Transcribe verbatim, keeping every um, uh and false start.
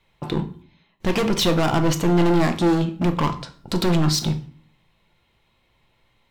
tak je potřeba, abyste měli nějaký doklad totožnosti.